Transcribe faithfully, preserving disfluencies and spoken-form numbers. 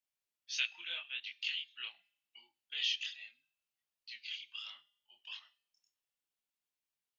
Sa couleur va du gris-blanc au beige crème, du gris-brun au brun.